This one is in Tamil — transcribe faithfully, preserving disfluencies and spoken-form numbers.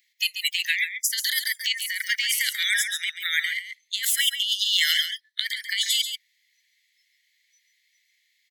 விதிகள் சதுரங்கத்தின் சர்வதேச ஆளும் அமைப்பான F I D E all அதன் கையில்